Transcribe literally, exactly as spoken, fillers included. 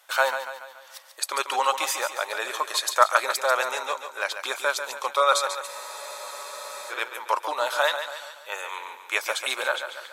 Jaén. Esto me tuvo noticia. Alguien le dijo que se está, alguien estaba vendiendo las piezas encontradas en, en Porcuna, en Jaén, en piezas íberas,